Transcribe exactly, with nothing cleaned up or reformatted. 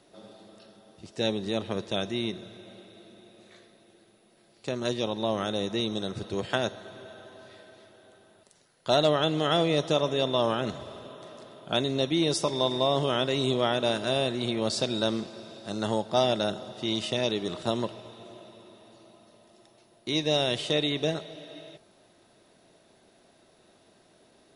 في كتاب الجرح والتعديل كم أجر الله على يديه من الفتوحات. قال: وعن معاوية رضي الله عنه عن النبي صلى الله عليه وعلى آله وسلم أنه قال في شارب الخمر: إذا شرب